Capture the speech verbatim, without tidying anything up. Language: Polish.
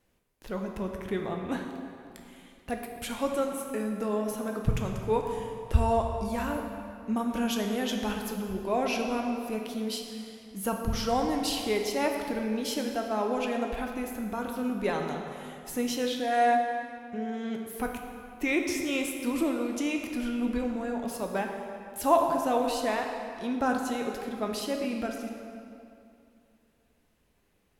Trochę to odkrywam. Tak, przechodząc do samego początku, to ja mam wrażenie, że bardzo długo żyłam w jakimś zaburzonym świecie, w którym mi się wydawało, że ja naprawdę jestem bardzo lubiana. W sensie, że mm, faktycznie jest dużo ludzi, którzy lubią moją osobę, co okazało się, im bardziej odkrywam siebie, im bardziej